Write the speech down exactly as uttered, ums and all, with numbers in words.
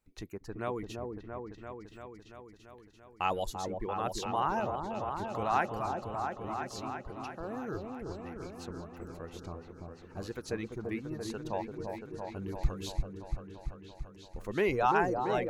to get to know each other. I also see people not smile. Good eye contact. You can see people turn when they meet someone for the first time, as if it's an inconvenience to talk with a new person. But for me, I like